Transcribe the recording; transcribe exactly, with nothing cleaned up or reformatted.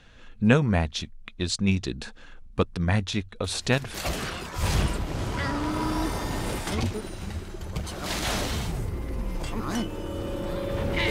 No magic is needed but the magic of steadfast.